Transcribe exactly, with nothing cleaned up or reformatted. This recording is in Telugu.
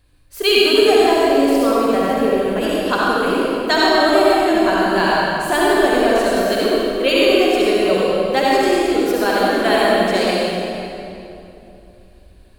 శ్రీ గురుదత్తాత్రేయ స్వామి దత్తదేవులపై హక్కుపై తమ పోరాటంలో భాగంగా సంఘ పరివార సంస్థలు రెండు వేల చివరిలో దత్త జయంతి ఉత్సవాలను ప్రారంభించాయి.